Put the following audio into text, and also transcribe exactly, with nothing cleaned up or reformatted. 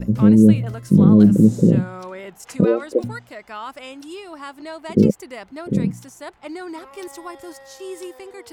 Honestly, it looks flawless. So it's two hours before kickoff, and you have no veggies to dip, no drinks to sip, and no napkins to wipe those cheesy fingertips.